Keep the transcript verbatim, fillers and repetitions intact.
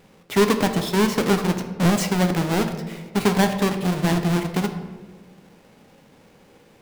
Tweede catechese over het mens geworden woord, u gebracht door Yves Berdehoorter.